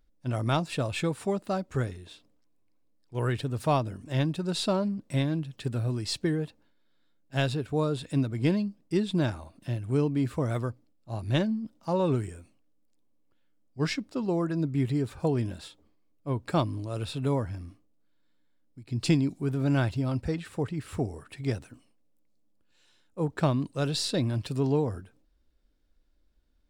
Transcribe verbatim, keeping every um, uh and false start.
and our mouth shall show forth thy praise. Glory to the Father, and to the Son, and to the Holy Spirit, as it was in the beginning, is now, and will be forever. Amen. Alleluia. Worship the Lord in the beauty of holiness. O come, let us adore him. We continue with the Venite on page forty-four together. O come, let us sing unto the Lord.